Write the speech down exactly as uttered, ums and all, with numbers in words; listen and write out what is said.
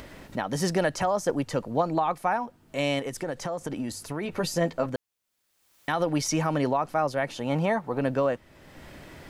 Now this is going to tell us that we took one log file, and it's going to tell us that it used three percent of the. Now that we see how many log files are actually in here, we're going to go ahead